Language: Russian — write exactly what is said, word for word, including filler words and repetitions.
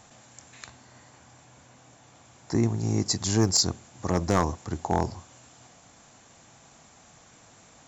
Ты мне эти джинсы продал прикол.